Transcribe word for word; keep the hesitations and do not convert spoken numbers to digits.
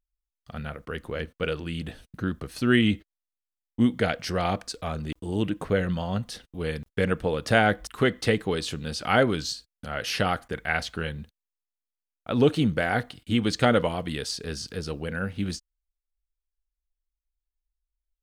uh, not a breakaway, but a lead group of three. Wout got dropped on the Old Clermont when Van der Poel attacked. Quick takeaways from this. I was uh, shocked that Askren, uh, looking back, he was kind of obvious as, as a winner. He was